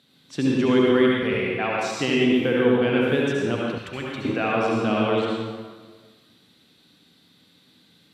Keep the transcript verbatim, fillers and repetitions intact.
To enjoy great pay, outstanding federal benefits, and up to twenty thousand dollars